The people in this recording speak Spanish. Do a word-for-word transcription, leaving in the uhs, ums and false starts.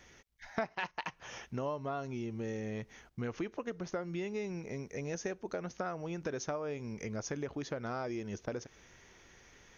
No, man, y me, me fui porque pues también en, en, en esa época no estaba muy interesado en, en hacerle juicio a nadie ni estar